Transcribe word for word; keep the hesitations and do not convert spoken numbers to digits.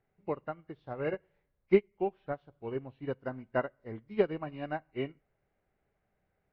importante saber qué cosas podemos ir a tramitar el día de mañana en